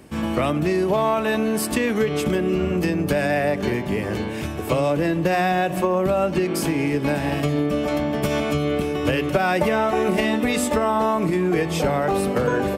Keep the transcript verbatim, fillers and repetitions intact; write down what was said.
From New Orleans to Richmond and back again, they fought and died for old Dixieland. Led by young Henry Strong, who had Sharpsburg